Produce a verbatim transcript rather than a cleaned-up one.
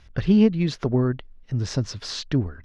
but he had used the word in the sense of steward.